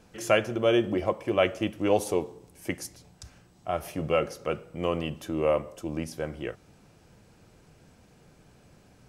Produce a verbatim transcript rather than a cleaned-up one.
Excited about it. We hope you liked it. We also fixed a few bugs, but no need to, uh, to list them here.